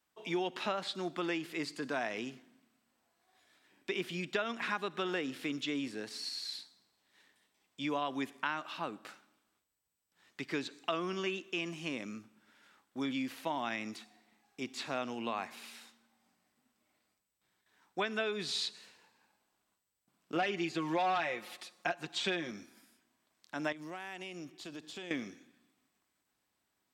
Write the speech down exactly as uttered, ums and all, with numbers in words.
your personal belief is today, but if you don't have a belief in Jesus, you are without hope, because only in him will you find eternal life. When those ladies arrived at the tomb and they ran into the tomb,